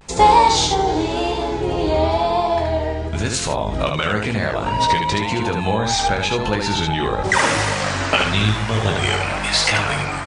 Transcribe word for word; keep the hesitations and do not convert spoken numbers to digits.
This fall, American Airlines can take you to more special places in Europe. A new millennium is coming.